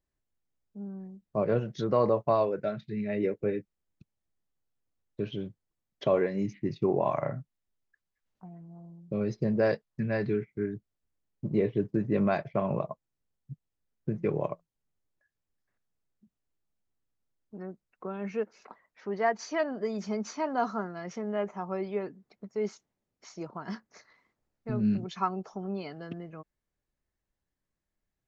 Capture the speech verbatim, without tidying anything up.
嗯哦，要是知道的话，我当时应该也会就是找人一起去玩儿，嗯因为现在现在就是也是自己买上了，自己玩儿。那果然是暑假欠的，以前欠的很了，现在才会越最喜喜欢，要补嗯偿童年的那种。